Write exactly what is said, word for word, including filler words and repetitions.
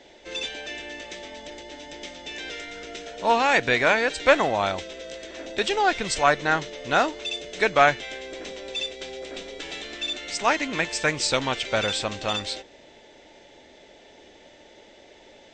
Oh hi, Big Eye, it's been a while. Did you know I can slide now? No? Goodbye. Sliding makes things so much better sometimes.